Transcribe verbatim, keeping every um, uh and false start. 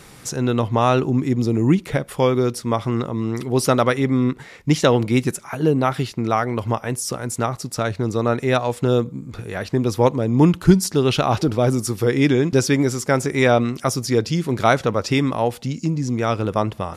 das Ende nochmal, um eben so eine Recap-Folge zu machen, ähm, wo es dann aber eben nicht darum geht, jetzt alle Nachrichtenlagen nochmal eins zu eins nachzuzeichnen, sondern eher auf eine, ja, ich nehme das Wort mal in den Mund, künstlerische Art und Weise zu veredeln. Deswegen ist das Ganze eher assoziativ und greift aber Themen auf, die in diesem Jahr relevant waren.